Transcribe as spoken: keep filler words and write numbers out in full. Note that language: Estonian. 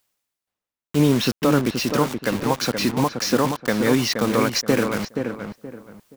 Inimesed tarbiksid rohkem, maksaksid makse rohkem ja ühiskond oleks tervem.